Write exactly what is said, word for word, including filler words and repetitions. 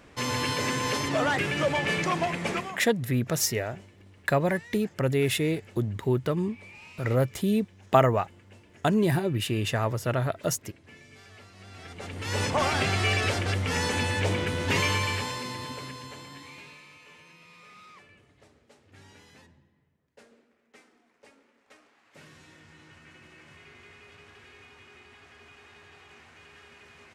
लक्षद्वीपस्य कवरट्टीप्रदेशे उद्भूतं रथीब्पर्व अन्यः विशेषावसरः अस्ति।